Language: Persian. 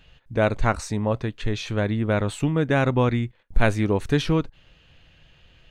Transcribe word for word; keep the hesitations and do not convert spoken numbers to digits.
در تقسیمات کشوری و رسوم درباری پذیرفته شد